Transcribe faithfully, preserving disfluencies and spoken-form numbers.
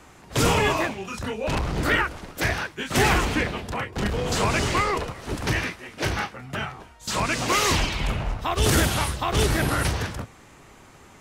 How will this go on? This is a fight we've all Sonic Boom! Anything can happen now. Sonic Boom! Hadouken! Hadouken!